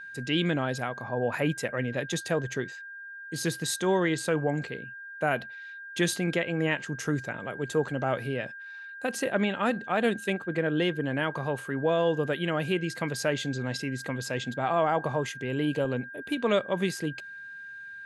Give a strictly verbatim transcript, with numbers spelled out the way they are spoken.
to demonize alcohol or hate it or any of that. Just tell the truth. It's just the story is so wonky that just in getting the actual truth out, like we're talking about here, that's it. I mean, I I don't think we're going to live in an alcohol-free world, or that, you know, I hear these conversations and I see these conversations about, oh, alcohol should be illegal. And people are obviously